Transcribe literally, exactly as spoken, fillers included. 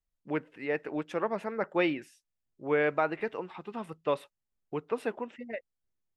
وت... يعني وتشربها سمنه كويس. وبعد كده تقوم حاططها في الطاسه، والطاسه يكون فيها